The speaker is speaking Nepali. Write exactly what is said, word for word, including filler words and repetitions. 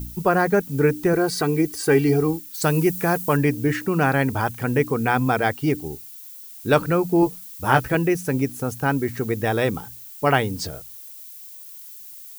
परम्परागत नृत्य र सङ्गीत शैलीहरू सङ्गीतकार पण्डित विष्णु नारायण भातखण्डेको नाममा राखिएको लखनऊको भातखण्डे सङ्गीत संस्थान विश्वविद्यालयमा पढाइन्छ।